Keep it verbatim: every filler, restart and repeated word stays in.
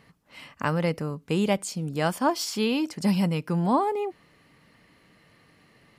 아무래도 매일 아침 여섯 시 조정현의 굿모닝